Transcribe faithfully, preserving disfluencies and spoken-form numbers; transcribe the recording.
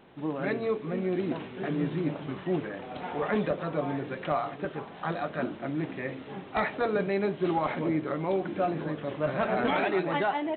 من من يريد أن يزيد نفوذه وعنده قدر من الذكاء أعتقد على الأقل أملكه أحسن لأنه ينزل واحد ويدعمه وبالتالي سيطر.